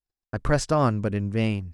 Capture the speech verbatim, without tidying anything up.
I pressed on, but in vain.